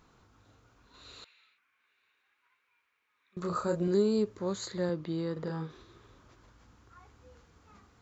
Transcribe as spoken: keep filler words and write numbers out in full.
выходные после обеда